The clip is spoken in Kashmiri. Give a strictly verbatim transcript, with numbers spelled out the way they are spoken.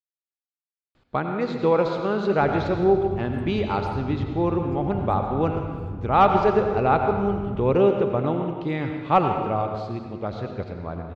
پننِس دورس منٛز راجیہ سبھُک ایم پی آسنہٕ وِزِ کوٚر موہن بابوَن درٛاگ زدٕ علاقن ہُنٛد دورٕ تہٕ بنووُن کینٛہہ حل درٛاگ سۭتۍ مُتٲثِر گژھن والٮ۪ن